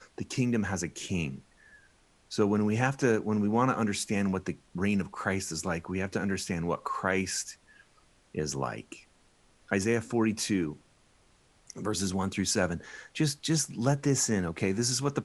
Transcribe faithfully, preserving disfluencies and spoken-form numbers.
The kingdom has a king. So when we have to, when we want to understand what the reign of Christ is like, we have to understand what Christ is like. Isaiah forty-two, verses one through seven. Just, just let this in, okay? This is what the